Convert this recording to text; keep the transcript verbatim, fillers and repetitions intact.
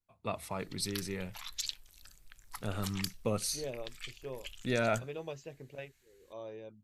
that fight was easier. Um, but yeah, I'm for sure. Yeah, I mean, on my second playthrough, I um,